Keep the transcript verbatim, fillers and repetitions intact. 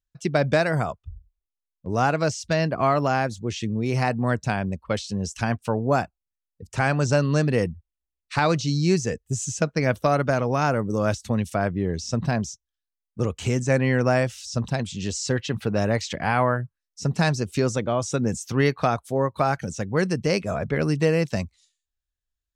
to you by BetterHelp. A lot of us spend our lives wishing we had more time. The question is, time for what? If time was unlimited, how would you use it? This is something I've thought about a lot over the last twenty-five years. Sometimes little kids enter your life. Sometimes you're just searching for that extra hour. Sometimes it feels like all of a sudden it's three o'clock, four o'clock, and it's like, where'd the day go? I barely did anything.